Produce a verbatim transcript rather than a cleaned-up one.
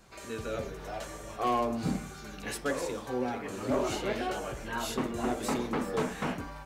Um, expect to see a whole lot of new shit, shit I've never seen before.